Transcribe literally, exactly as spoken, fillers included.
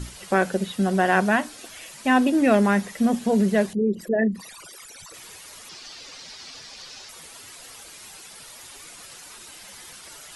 ekip arkadaşımla beraber. Ya bilmiyorum artık nasıl olacak bu işler.